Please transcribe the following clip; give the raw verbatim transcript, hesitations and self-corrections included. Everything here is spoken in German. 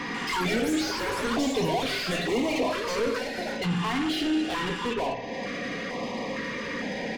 Zudem versuchte Mosch mit weniger Erfolg im heimischen Ende Privat.